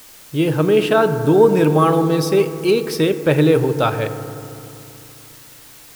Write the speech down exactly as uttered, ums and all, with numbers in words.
ये हमेशा दो निर्माणों में से एक से पहले होता है।